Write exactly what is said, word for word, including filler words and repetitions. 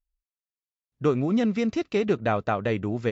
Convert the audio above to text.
Đội ngũ nhân viên thiết kế được đào tạo đầy đủ về